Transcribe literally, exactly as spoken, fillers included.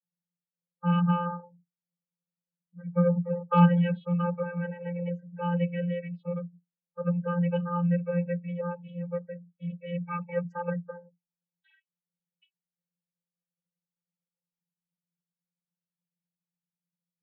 गाने का नाम निर्भय करके याद नहीं है, बट ठीक है, काफी अच्छा लगता है।